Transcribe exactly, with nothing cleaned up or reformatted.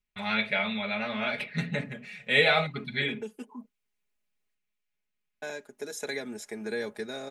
معاك يا عم ولا انا معاك؟ ايه يا عم كنت فين؟ آه، كنت لسه راجع من اسكندرية وكده.